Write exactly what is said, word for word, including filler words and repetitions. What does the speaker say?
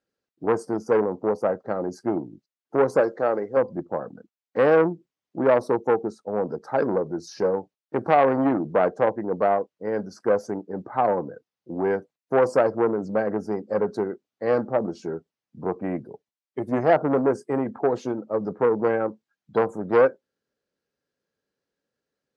Winston-Salem Forsyth County Schools, Forsyth County Health Department. And we also focus on the title of this show, Empowering You, by talking about and discussing empowerment with Forsyth Women's Magazine editor and publisher, Brooke Eagle. If you happen to miss any portion of the program, don't forget